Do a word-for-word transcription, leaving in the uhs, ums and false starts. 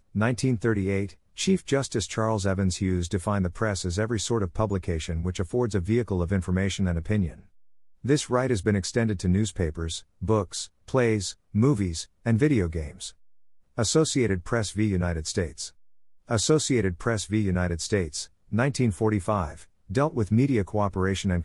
nineteen thirty-eight, Chief Justice Charles Evans Hughes defined the press as every sort of publication which affords a vehicle of information and opinion. This right has been extended to newspapers, books, plays, movies, and video games. Associated Press v. United States. Associated Press v. United States, nineteen forty-five, dealt with media cooperation and